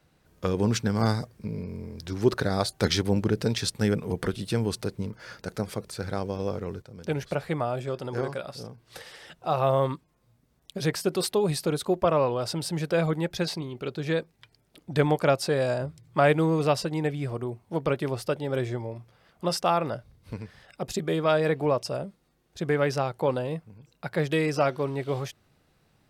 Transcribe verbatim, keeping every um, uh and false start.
on už nemá důvod krást, takže on bude ten čestnej oproti těm ostatním, tak tam fakt sehrávala roli. Ta ten už prachy má, že jo, to nebude jo, krást. Jo. A řekl jste to s tou historickou paralelou. Já si myslím, že to je hodně přesný, protože demokracie má jednu zásadní nevýhodu oproti ostatním režimům. Ona stárne a přibývají regulace, přibývají zákony a každý zákon někoho